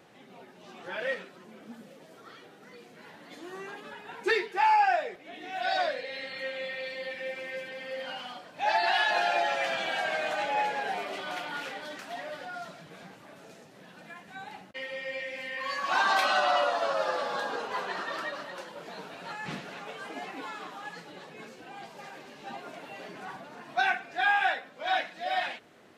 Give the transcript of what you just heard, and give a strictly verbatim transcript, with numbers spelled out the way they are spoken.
Ready? T-Tay!